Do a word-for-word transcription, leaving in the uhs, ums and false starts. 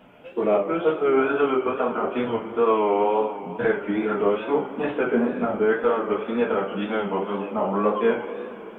Żeby potem trafimy do dyrekcji Radościu. Niestety na dyrektora Radościu nie trafiliśmy, bo był na urlopie.